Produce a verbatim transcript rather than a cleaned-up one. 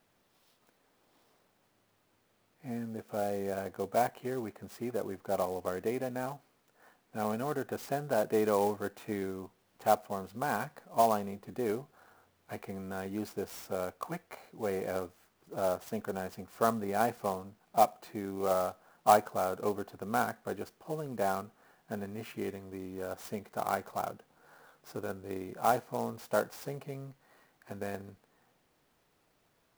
And if I uh, go back here, we can see that we've got all of our data now. Now in order to send that data over to Tabform's Mac, all I need to do, I can uh, use this uh, quick way of uh, synchronizing from the iPhone up to uh, iCloud over to the Mac by just pulling down and initiating the uh, sync to iCloud. So then the iPhone starts syncing, and then